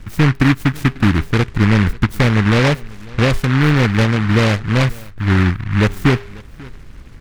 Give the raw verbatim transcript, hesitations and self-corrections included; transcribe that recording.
семь тридцать четыре сорок три, номер специально для вас. Ваше мнение для, для нас, для всех